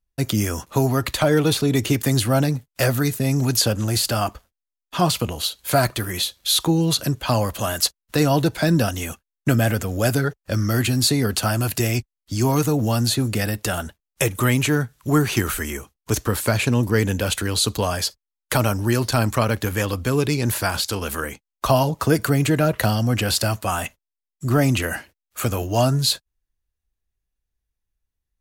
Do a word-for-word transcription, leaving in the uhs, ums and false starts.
Like you, who work tirelessly to keep things running, everything would suddenly stop. Hospitals, factories, schools, and power plants, they all depend on you. No matter the weather, emergency, or time of day, you're the ones who get it done. At Grainger, we're here for you with professional-grade industrial supplies. Count on real-time product availability and fast delivery. Call, click Grainger dot com, or just stop by. Grainger, for the ones